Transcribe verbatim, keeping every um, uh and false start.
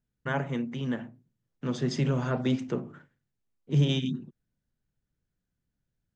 Argentina. No sé si los has visto. Y